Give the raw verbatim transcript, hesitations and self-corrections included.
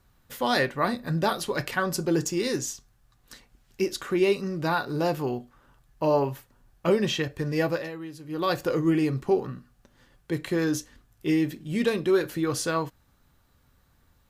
fired, right? And that's what accountability is. It's creating that level of ownership in the other areas of your life that are really important. Because if you don't do it for yourself,